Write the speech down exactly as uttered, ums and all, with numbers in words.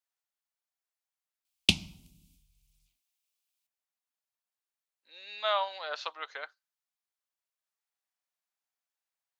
Não, é sobre o quê?